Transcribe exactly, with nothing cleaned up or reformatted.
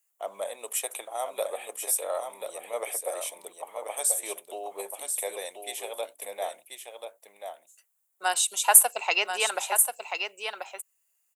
اما انه بشكل عام لا بحب عام يعني ما بحب اعيش عند البحر، بحس في رطوبة في كذا يعني في شغلات تمنعني في شغلات تمنعني مش مش حاسة في الحاجات دي، انا بحس في الحاجات دي انا بحس